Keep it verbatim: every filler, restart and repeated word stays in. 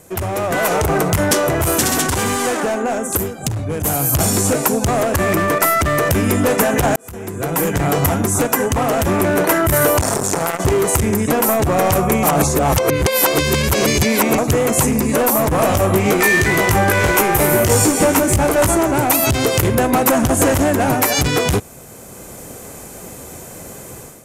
हंस कुमारी नील जल रंगना हंस कुमारी सीरमभावी आशा सीरमभावी सलसला इन मद हसला